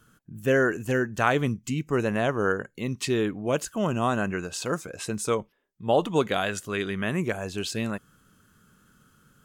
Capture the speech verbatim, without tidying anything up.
they're they're diving deeper than ever into what's going on under the surface. And so multiple guys lately, many guys are saying like,